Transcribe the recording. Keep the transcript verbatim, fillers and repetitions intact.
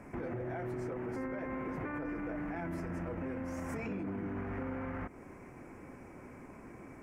The absence of respect is because of the absence of them seeing you